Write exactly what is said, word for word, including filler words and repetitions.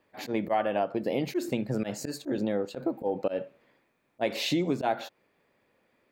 actually brought it up. It's interesting because my sister is neurotypical, but like she was actually